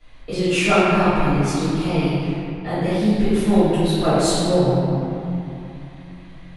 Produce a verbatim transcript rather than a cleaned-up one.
It had shrunk up in its decay, and the heap it formed was quite small.